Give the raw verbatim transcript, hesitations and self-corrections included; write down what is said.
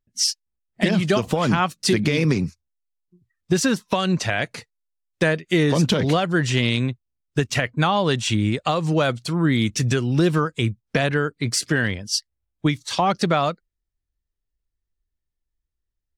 And yeah, you don't the fun, have to... The gaming. This is fun tech that is tech. leveraging the technology of Web three to deliver a better experience. We've talked about